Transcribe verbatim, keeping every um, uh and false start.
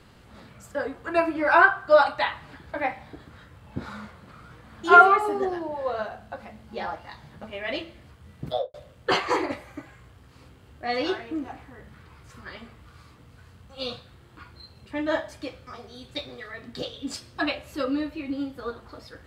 So whenever you're up, go like that. Okay. Easier oh. said than done. Okay. Yeah, like that. Okay, ready? Ready? Sorry, that hurt. It's fine. Eh. Try not to get my knees in your rib cage. Okay, so move your knees a little closer.